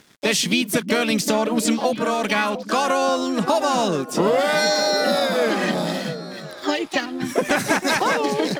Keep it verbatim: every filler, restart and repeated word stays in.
Der Schweizer Curling-Star aus dem Oberaargau, Carol Howald. Hallo zusammen.